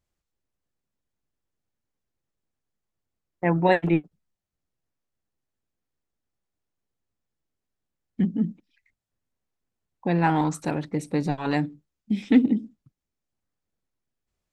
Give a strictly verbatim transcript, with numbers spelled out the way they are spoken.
È un buon idea. Quella nostra perché è speciale.